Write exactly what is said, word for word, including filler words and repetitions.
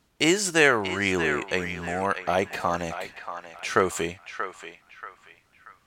Is there really is there a really more a iconic, iconic trophy, trophy